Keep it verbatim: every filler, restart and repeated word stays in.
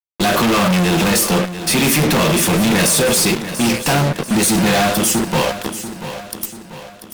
La colonia del resto si rifiutò di fornire a Cersei il tanto desiderato supporto.